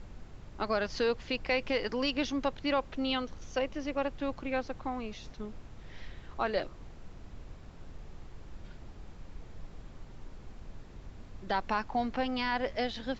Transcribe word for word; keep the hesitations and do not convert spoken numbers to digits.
Agora sou eu que fiquei, que ligas-me para pedir opinião de receitas e agora estou eu curiosa com isto. Olha, dá para acompanhar as